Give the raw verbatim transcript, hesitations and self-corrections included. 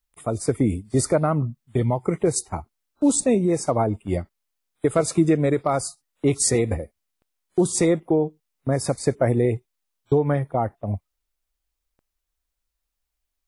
फलसफी जिसका नाम डेमोक्रिटस था, उसने ये सवाल किया कि फर्ज कीजिए मेरे पास एक सेब है, उस सेब को मैं सबसे पहले दो में काटता हूं,